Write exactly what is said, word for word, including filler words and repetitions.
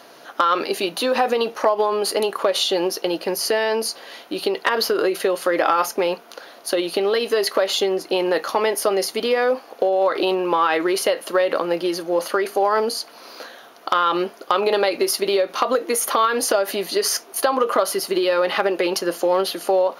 Um, if you do have any problems, any questions, any concerns, you can absolutely feel free to ask me. So you can leave those questions in the comments on this video or in my reset thread on the Gears of War three forums. Um, I'm going to make this video public this time, so if you've just stumbled across this video and haven't been to the forums before,